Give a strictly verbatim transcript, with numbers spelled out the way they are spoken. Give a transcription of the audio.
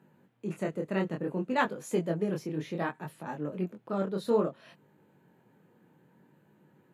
il settecentotrenta precompilato, se davvero si riuscirà a farlo. Ricordo solo